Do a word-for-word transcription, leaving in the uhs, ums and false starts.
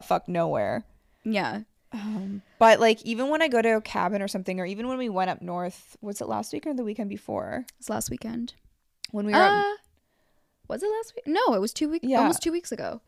fuck nowhere. Yeah. Um, but like even when I go to a cabin or something, or even when we went up north, was it last week or the weekend before? It's last weekend. When we were uh, up, was it last week? No, it was two weeks. Yeah. Almost two weeks ago.